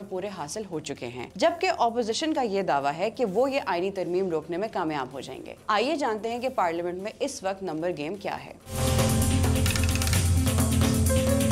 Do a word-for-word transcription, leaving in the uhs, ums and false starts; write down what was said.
पूरे हासिल हो चुके हैं, जबकि ऑपोजिशन का ये दावा है कि वो ये आईनी तरमीम रोकने में कामयाब हो जाएंगे। आइए जानते हैं कि पार्लियामेंट में इस वक्त नंबर गेम क्या है।